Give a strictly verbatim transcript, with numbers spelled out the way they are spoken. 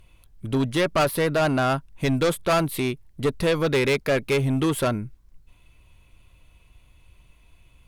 ਦੂਜੇ ਪਾਸੇ ਦਾ ਨਾਂ ਹਿੰਦੁਸਤਾਨ ਸੀ, ਜਿੱਥੇ ਵਧੇਰੇ ਕਰਕੇ ਹਿੰਦੂ ਸਨ.